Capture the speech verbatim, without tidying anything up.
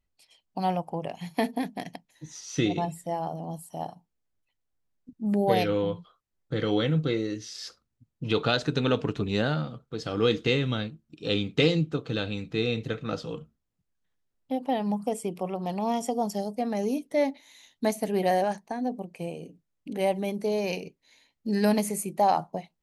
Una locura. Sí, Demasiado, demasiado. Bueno, pero, pero bueno, pues yo cada vez que tengo la oportunidad, pues hablo del tema e intento que la gente entre en razón. esperemos que sí. Por lo menos ese consejo que me diste me servirá de bastante porque realmente lo necesitaba, pues.